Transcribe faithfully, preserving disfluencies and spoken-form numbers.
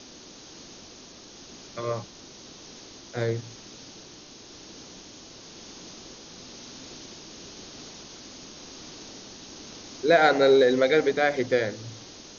اه. ايوه. لا، انا المجال بتاعي حيتان.